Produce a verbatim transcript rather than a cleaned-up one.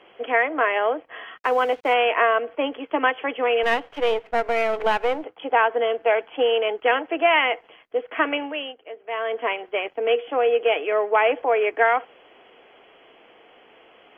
Karen Miles. I want to say um, thank you so much for joining us. Today is February eleventh, two thousand thirteen, and don't forget, this coming week is Valentine's Day, so make sure you get your wife or your girlfriend